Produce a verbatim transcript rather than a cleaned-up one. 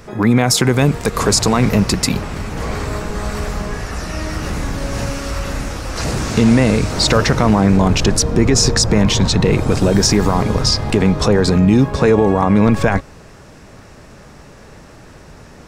Remastered event, The Crystalline Entity. In May, Star Trek Online launched its biggest expansion to date with Legacy of Romulus, giving players a new playable Romulan faction